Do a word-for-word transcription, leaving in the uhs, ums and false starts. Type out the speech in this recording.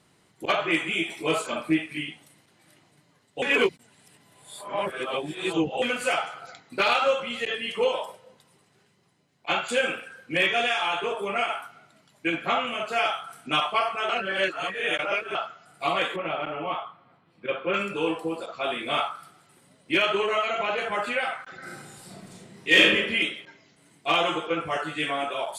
What they did was completely illegal. Dado B J P ko anchen Meghalaya ado kona dentang maca napat naga nilai ame ada amai kona anwa gapan dol ko zakhalinga ya dol raga baje party ra N P P aro gapan party jema dox